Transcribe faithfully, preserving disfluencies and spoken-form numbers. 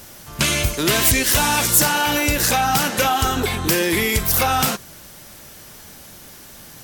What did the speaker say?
לפיכך צריך האדם להתחבר